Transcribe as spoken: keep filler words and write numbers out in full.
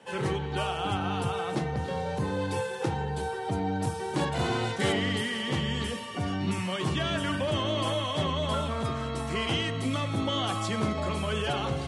Труда. Ти моя любов, ти рідна матінко моя,